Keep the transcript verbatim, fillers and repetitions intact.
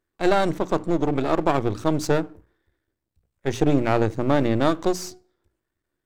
الآن فقط نضرب الأربعة في الخمسة، عشرين على ثمانية ناقص